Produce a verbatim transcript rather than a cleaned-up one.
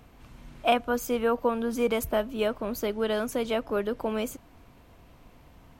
É possível conduzir esta via com segurança de acordo com esse